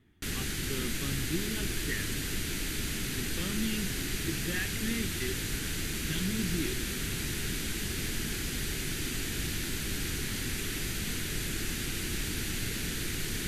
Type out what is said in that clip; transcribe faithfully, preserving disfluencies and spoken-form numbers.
The bambina stem, the Burmese designated Danubius.